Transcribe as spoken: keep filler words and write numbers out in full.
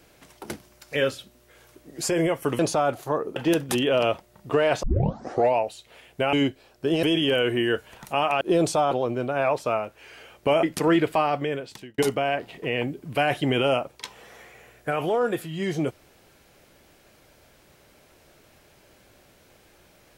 As setting up for the inside, for, I did the uh, grass cross. Now I do the video here, uh, inside and then the outside. But three to five minutes to go back and vacuum it up. And I've learned if you're using the